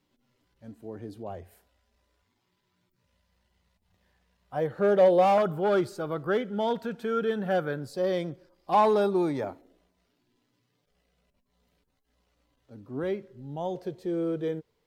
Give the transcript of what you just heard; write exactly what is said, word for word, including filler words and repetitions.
and for his wife. I heard a loud voice of a great multitude in heaven saying, Alleluia. The great multitude in